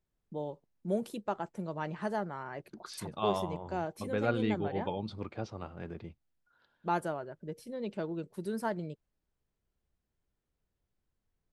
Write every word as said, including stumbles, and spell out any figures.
뭐 몽키바 같은 거 많이 하잖아. 이렇게 막 그치. 어, 잡고 어, 있으니까 막 티도 생긴단 매달리고 말이야. 막 엄청 그렇게 하잖아, 애들이. 맞아, 맞아. 근데 티눈이 결국엔 굳은 살이니까